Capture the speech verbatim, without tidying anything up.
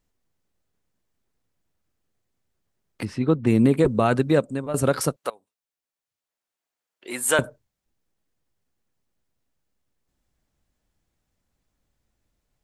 किसी को देने के बाद भी अपने पास रख सकता हूँ? इज्जत।